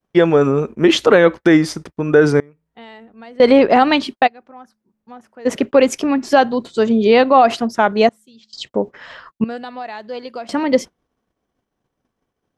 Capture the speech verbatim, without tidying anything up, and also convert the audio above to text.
ia, mano. Meio estranho ter isso, tipo, no desenho. É, mas ele realmente pega pra umas, umas coisas que por isso que muitos adultos hoje em dia gostam, sabe? E assistem. Tipo, o meu namorado, ele gosta muito desse